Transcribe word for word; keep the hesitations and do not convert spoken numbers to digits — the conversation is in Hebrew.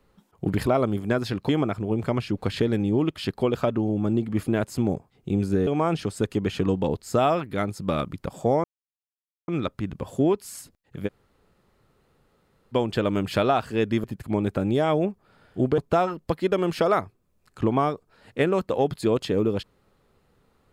ובכלל המבנה הזה של קוים אנחנו רואים כמה שהוא קשה לניהול, כשכל אחד הוא מנהיג בפני עצמו. אם זה ליברמן שעוסק בשלו באוצר, גנץ בביטחון, לפיד בחוץ, ובאון של הממשלה אחרי דיבטית כמו נתניהו, הוא בתר פקיד הממשלה. כלומר, אין לו את האופציות שהיו לראש